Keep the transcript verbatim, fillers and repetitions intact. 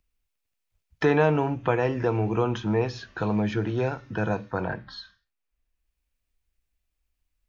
Tenen un parell de mugrons més que la majoria de ratpenats.